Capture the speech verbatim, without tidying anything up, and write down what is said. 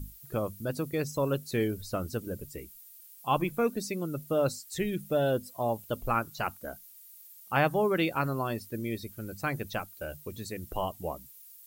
of Metal Gear Solid two Sons of Liberty. I'll be focusing on the first two-thirds of the Plant chapter. I have already analysed the music from the Tanker chapter, which is in part one.